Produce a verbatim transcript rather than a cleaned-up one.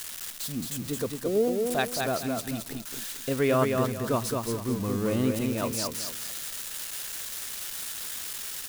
To, to dig up all facts about these people, every odd bit of gossip or rumor or anything else.